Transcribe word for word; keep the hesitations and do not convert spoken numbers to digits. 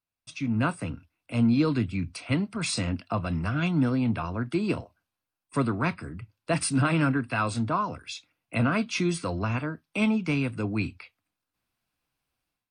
you nothing and yielded you ten percent of a nine million dollar deal. For the record, that's nine hundred thousand dollars, and I choose the latter any day of the week.